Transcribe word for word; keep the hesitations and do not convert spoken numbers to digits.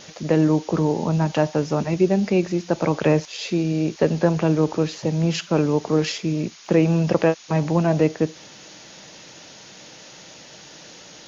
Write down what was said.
de lucru în această zonă. Evident că există progres și se întâmplă lucruri și se mișcă lucruri și trăim într-o perioadă mai bună decât